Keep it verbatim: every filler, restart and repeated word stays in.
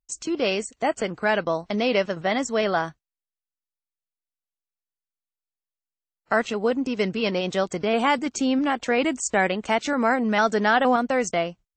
Two days, that's incredible. A native of Venezuela. Archer wouldn't even be an Angel today had the team not traded starting catcher Martin Maldonado on Thursday.